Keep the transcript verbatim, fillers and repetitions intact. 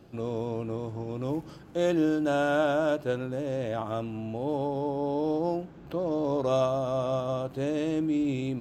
نو نو نو النات اللي عمو تورا تميم